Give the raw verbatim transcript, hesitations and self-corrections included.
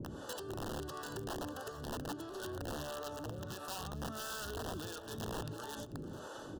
farmer lived in country.